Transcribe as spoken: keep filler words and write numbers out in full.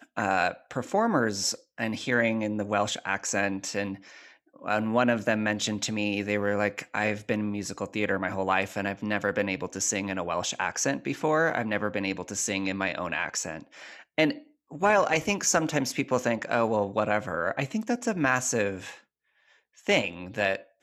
uh, performers and hearing in the Welsh accent. And and one of them mentioned to me, they were like, I've been in musical theater my whole life and I've never been able to sing in a Welsh accent before. I've never been able to sing in my own accent. And while I think sometimes people think, oh, well, whatever, I think that's a massive thing that